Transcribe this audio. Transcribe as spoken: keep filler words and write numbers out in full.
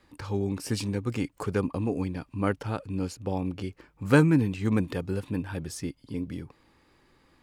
ꯊꯧꯑꯣꯡ ꯁꯤꯖꯤꯟꯅꯕꯒꯤ ꯈꯨꯗꯝ ꯑꯃ ꯑꯣꯏꯅ ꯃꯥꯔꯊꯥ ꯅꯨꯁꯕꯥꯎꯝꯒꯤ ꯋꯤꯃꯦꯟ ꯏꯟ ꯍ꯭ꯌꯨꯃꯦꯟ ꯗꯦꯚꯂꯞꯃꯦꯟꯠ ꯍꯥꯏꯕꯁꯤ ꯌꯦꯡꯕꯤꯌꯨ꯫